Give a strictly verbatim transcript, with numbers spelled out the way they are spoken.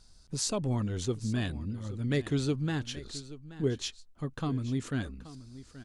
The suborners of men are the makers of matches, which are commonly friends.